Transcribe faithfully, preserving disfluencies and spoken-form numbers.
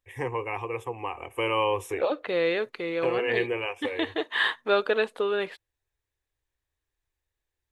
porque las otras son malas, pero sí, Ok, ok, terminé bueno. siendo la seis. Veo que eres todo un